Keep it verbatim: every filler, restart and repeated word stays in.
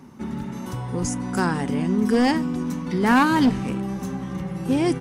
उसका रंग लाल है। यह